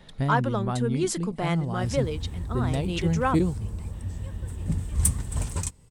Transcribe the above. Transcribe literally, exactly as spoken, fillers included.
I belong to a musical band in my village and I need a drum.